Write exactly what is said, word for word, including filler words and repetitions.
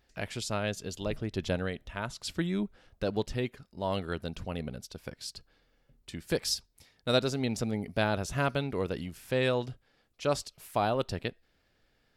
Exercise is likely to generate tasks for you that will take longer than twenty minutes to fix. To fix. Now, that doesn't mean something bad has happened or that you've failed. Just file a ticket.